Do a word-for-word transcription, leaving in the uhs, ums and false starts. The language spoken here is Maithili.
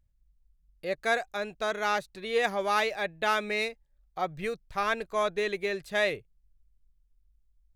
एकर अन्तर्राष्ट्रीय हवाइअड्डामे अभ्युत्थान कऽ देल गेल छै।